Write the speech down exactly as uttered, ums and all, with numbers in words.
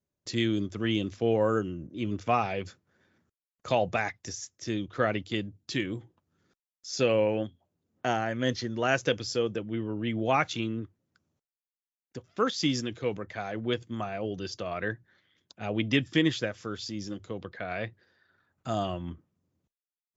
two and three and four and even five call back to to Karate Kid two. So uh, I mentioned last episode that we were rewatching the first season of Cobra Kai with my oldest daughter. Uh, we did finish that first season of Cobra Kai. Um,